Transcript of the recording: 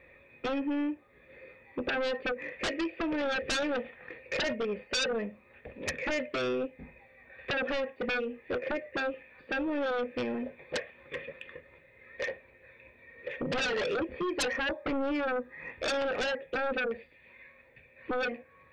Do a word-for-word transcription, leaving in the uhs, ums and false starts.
Mm-hmm. I thought that too. Could be somewhere where famous. Could be, certainly. It could be. Don't have to be. It could be somewhere where we're feeling. Yeah, the E Ts are helping you and Archangels. Yeah.